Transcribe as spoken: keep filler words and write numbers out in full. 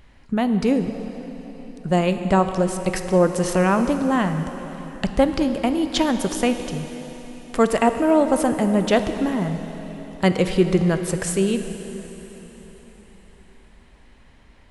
Men do. They doubtless explored the surrounding land, attempting any chance of safety, for the Admiral was an energetic man, and if he did not succeed,